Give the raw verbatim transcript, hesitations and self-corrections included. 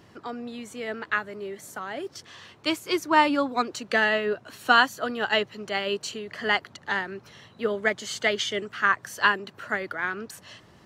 on Museum Avenue site. This is where you'll want to go first on your open day to collect um, your registration packs and programs.